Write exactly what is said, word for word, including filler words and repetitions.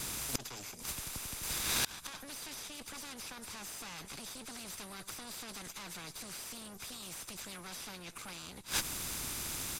invitation. Uh, Mister Xi, President Trump has said that he believes that we're closer than ever to seeing peace between Russia and Ukraine.